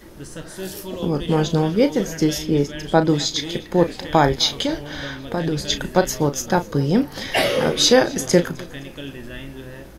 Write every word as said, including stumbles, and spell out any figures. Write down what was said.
Вот можно увидеть, здесь есть подушечки под пальчики, подушечка под свод стопы. Вообще стелька